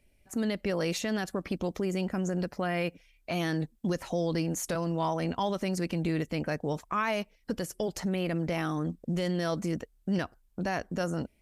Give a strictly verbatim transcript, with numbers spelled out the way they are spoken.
manipulation. That's where people pleasing comes into play, and withholding, stonewalling, all the things we can do to think like, well, if I put this ultimatum down, then they'll do th-. No, that doesn't